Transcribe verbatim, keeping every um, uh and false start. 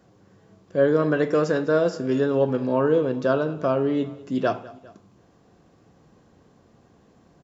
Paragon Medical Centre Civilian War Memorial and Jalan Pari Dedap